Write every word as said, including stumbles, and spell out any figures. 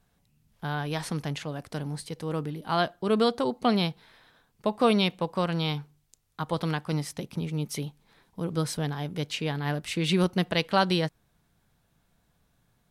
uh, ja som ten človek, ktorému ste to urobili. Ale urobil to úplne pokojne, pokorne a potom nakoniec v tej knižnici urobil svoje najväčšie a najlepšie životné preklady.